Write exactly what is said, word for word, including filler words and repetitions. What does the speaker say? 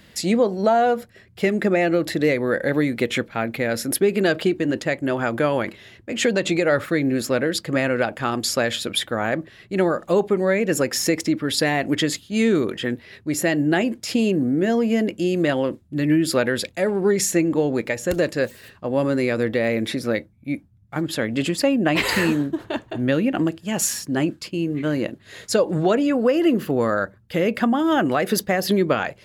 So you will love Kim Komando today, wherever you get your podcasts. And speaking of keeping the tech know-how going, make sure that you get our free newsletters, komando.com slash subscribe. You know, our open rate is like sixty percent, which is huge. And we send nineteen million email newsletters every single week. I said that to a woman the other day, and she's like, you, I'm sorry, did you say nineteen million? I'm like, yes, nineteen million. So what are you waiting for? Okay, come on. Life is passing you by.